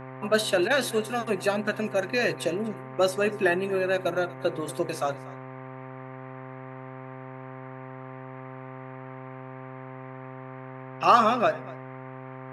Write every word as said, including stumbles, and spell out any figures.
बस चल रहा है, सोच रहा हूँ एग्जाम खत्म करके चलूँ। बस वही प्लानिंग वगैरह कर रहा था दोस्तों के साथ। हाँ हाँ भाई।